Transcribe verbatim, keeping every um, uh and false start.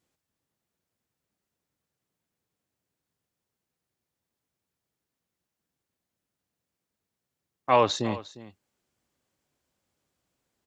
Oh, sí.